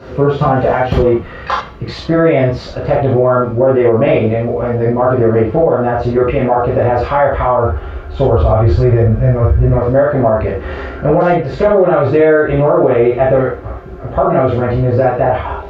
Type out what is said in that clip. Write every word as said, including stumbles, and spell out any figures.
First time to actually experience a Technivorm where they were made and, and the market they were made for, and that's a European market that has higher power source, obviously, than, than North, the North American market. And what I discovered when I was there in Norway at the apartment I was renting is that that